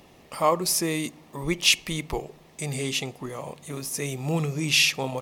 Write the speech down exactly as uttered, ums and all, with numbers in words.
How to say rich people in Haitian Creole? You would say moun riche one more